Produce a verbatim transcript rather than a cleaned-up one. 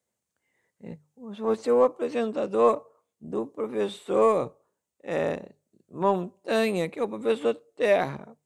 Você é o apresentador do professor é, Montanha, que é o professor Terra.